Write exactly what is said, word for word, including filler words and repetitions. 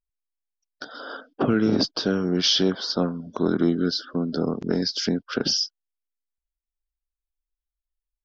"Polyester" received some good reviews from the mainstream press.